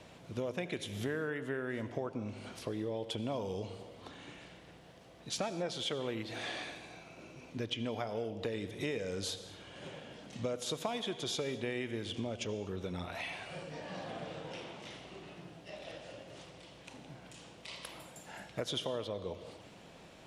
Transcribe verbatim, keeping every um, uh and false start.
Though I think it's very, very important for you all to know, it's not necessarily that you know how old Dave is, but suffice it to say Dave is much older than I. That's as far as I'll go.